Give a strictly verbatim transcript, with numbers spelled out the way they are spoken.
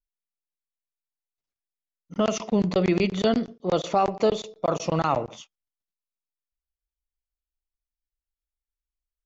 No es comptabilitzen les faltes personals.